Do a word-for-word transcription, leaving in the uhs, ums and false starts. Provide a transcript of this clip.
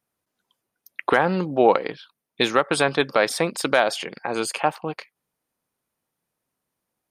Grand-Bois is represented by Saint Sebastian as his Catholic.